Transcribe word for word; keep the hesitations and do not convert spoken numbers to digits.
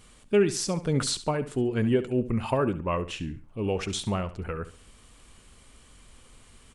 There is something spiteful and yet open-hearted about you, Aloysius smiled to her.